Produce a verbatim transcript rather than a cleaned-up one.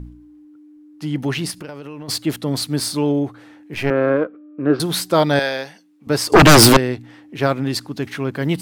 té boží spravedlnosti v tom smyslu, že nezůstane bez odezvy žádný skutek člověka. Nic